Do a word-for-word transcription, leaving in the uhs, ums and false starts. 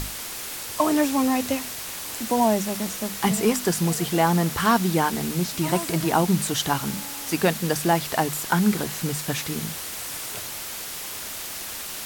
Oh, and there's one right there. The boys, I guess. Als erstes muss ich lernen, Pavianen nicht direkt in die Augen zu starren. Sie könnten das leicht als Angriff missverstehen.